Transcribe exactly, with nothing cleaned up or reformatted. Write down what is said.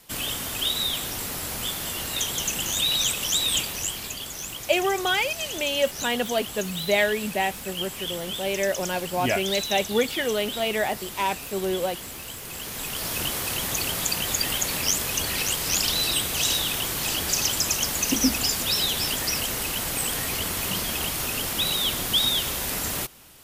It reminded me of kind of like the very best of Richard Linklater when I was watching yes. this. Like Richard Linklater at the absolute like.